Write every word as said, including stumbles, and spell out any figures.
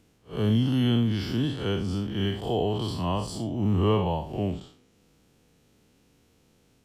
Niedrigen Geschwindigkeiten sind Elektroautos nahezu unhörbar. Oh.